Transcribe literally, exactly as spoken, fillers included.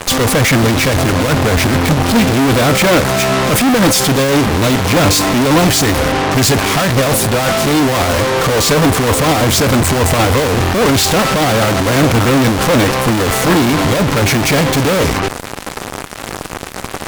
Professionally check your blood pressure completely without charge. A few minutes today might just be a lifesaver. Visit heart health dot k y, call seven four five, seven four five zero, or stop by our Grand Pavilion Clinic for your free blood pressure check today.